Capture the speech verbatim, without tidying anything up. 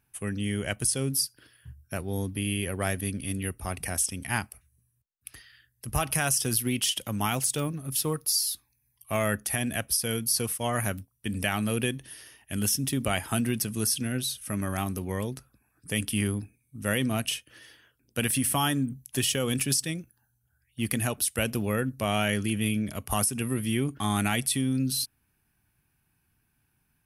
for new episodes that will be arriving in your podcasting app. The podcast has reached a milestone of sorts. Our ten episodes so far have been downloaded and listened to by hundreds of listeners from around the world. Thank you very much. But if you find the show interesting, you can help spread the word by leaving a positive review on iTunes.